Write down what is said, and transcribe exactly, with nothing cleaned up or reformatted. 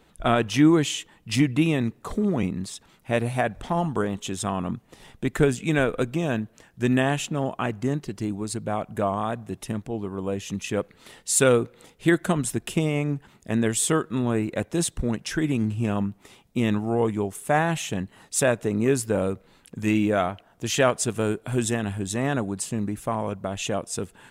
uh, Jewish Judean coins had had palm branches on them because, you know, again, the national identity was about God, the temple, the relationship. So here comes the king, and they're certainly, at this point, treating him in royal fashion. Sad thing is, though, the uh, the shouts of uh, Hosanna, Hosanna would soon be followed by shouts of